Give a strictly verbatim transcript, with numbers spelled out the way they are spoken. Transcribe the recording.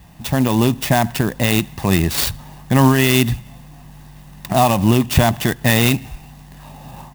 Turn to Luke chapter eight, please. I'm going to read out of Luke chapter eight.